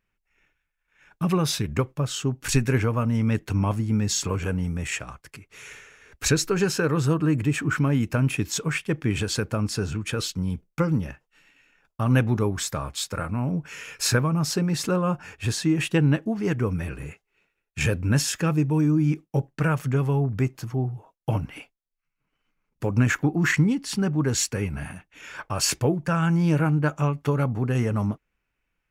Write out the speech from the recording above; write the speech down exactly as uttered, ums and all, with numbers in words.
A vlasy do pasu přidržovanými tmavými složenými šátky. Přestože se rozhodli, když už mají tančit s oštěpy, že se tance zúčastní plně a nebudou stát stranou, Sevana si myslela, že si ještě neuvědomili, že dneska vybojují opravdovou bitvu oni. Po dnešku už nic nebude stejné a spoutání Randa Altora bude jenom